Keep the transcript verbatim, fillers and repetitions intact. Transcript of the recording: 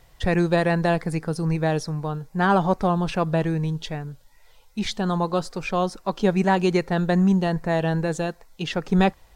erővel rendelkezik az univerzumban, nála hatalmasabb erő nincsen. Isten a magasztos az, aki a világegyetemben mindent elrendezett, és aki meg